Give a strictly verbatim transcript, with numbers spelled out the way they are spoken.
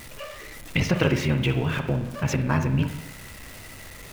Esta tradición llegó a Japón hace más de mil